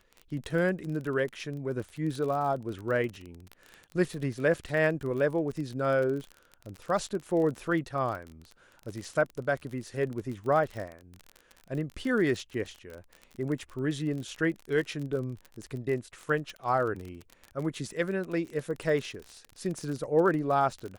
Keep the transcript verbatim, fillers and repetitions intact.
He turned in the direction where the fusillade was raging, lifted his left hand to a level with his nose, and thrust it forward three times as he slapped the back of his head with his right hand, an imperious gesture in which Parisian street urchindom has condensed French irony, and which is evidently efficacious, since it has already lasted